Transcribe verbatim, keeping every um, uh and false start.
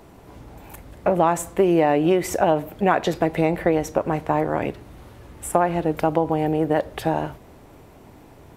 I lost the uh, use of not just my pancreas, but my thyroid. So I had a double whammy that uh,